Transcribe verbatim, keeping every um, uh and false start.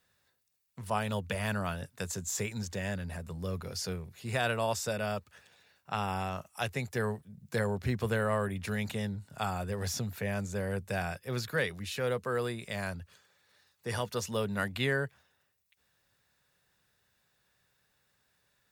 vinyl banner on it that said Satan's Den and had the logo. So he had it all set up. Uh, I think there there were people there already drinking. Uh, there were some fans there at that. It was great. We showed up early and they helped us load in our gear.